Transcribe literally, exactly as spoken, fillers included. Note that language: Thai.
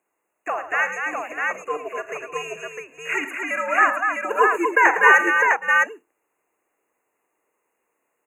ก่อนหน้านี้ก่อนหน้านี้ตัวปกติใครจะไม่รู้ล่ะว่าเขาคิดแบบนั้นแบบนั้น